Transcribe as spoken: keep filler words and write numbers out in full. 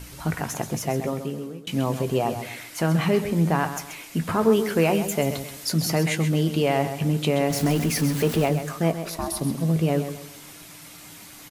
podcast episode or the original video. So I'm hoping that you probably created some social media images, maybe some video clips or some audio